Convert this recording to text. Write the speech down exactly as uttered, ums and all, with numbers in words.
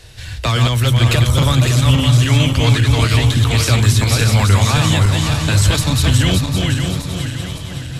Par une enveloppe de quatre-vingt-dix-huit millions pour des projets qui concernent essentiellement le rail, soixante millions pour